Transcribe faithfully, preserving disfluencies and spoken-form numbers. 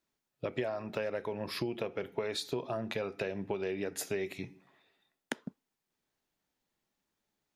La pianta era conosciuta per questo anche al tempo degli Aztechi.